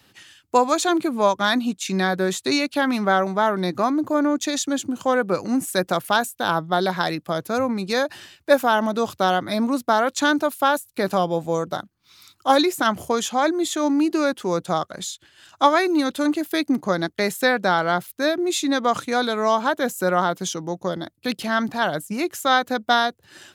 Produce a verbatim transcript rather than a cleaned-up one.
باباشم که واقعا هیچی نداشته یکم این ور اون ور رو نگاه میکنه و چشمش میخوره به اون سه تا فصل اول هری پاتر رو میگه بفرما دخترم امروز برات چند تا فصل کتاب آوردم. آلیس هم خوشحال میشه و میدوه تو اتاقش. آقای نیوتن که فکر میکنه قیصر در رفته میشینه با خیال راحت استراحتشو بکنه که کمتر از یک ساعت بعد